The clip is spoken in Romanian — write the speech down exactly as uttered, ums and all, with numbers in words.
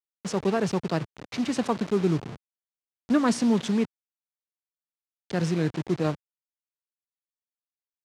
sau cu tare sau cu tare. Și încerc să fac tot felul de lucruri. Nu mai sunt mulțumit. Chiar zilele trecute